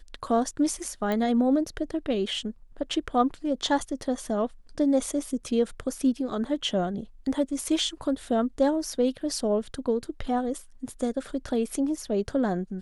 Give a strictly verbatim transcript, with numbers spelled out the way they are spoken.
It caused Missus Viner a moment's perturbation, but she promptly adjusted herself to the necessity of proceeding on her journey, and her decision confirmed Darrow's vague resolve to go to Paris instead of retracing his way to London.